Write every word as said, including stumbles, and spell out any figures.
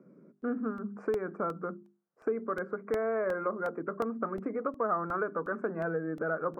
Ujú, sí, exacto. Sí, por eso es que los gatitos cuando están muy chiquitos, pues a uno le toca enseñarles, literal. Lo